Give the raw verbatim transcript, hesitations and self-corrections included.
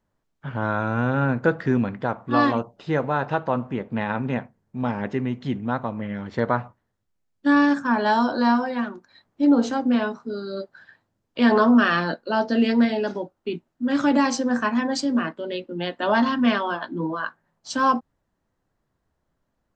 อ่าก็คือเหมือนกับเราเราใช่เทียบว่าถ้าตอนเปียกน้ำเนี่ยหมาจะมีกลิ่นมากกว่าแมวใช่ปะใช่ค่ะแล้วแล้วอย่างที่หนูชอบแมวคืออย่างน้องหมาเราจะเลี้ยงในระบบปิดไม่ค่อยได้ใช่ไหมคะถ้าไม่ใช่หมาตัวเล็กแบบเนี้ยแต่ว่าถ้าแมวอ่ะหนูอ่ะชอบ